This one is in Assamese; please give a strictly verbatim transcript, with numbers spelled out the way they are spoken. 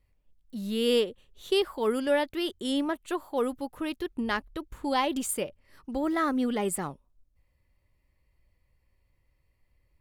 ইয়ে! সেই সৰু ল'ৰাটোৱে এইমাত্ৰ সৰু পুখুৰীটোত নাকটো ফুৱাই দিছে। ব'লা আমি ওলাই যাওঁ।